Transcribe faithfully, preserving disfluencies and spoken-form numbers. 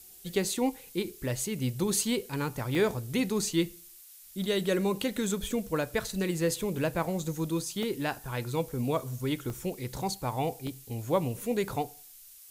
et placer des dossiers à l'intérieur des dossiers. Il y a également quelques options pour la personnalisation de l'apparence de vos dossiers. Là, par exemple, moi, vous voyez que le fond est transparent et on voit mon fond d'écran.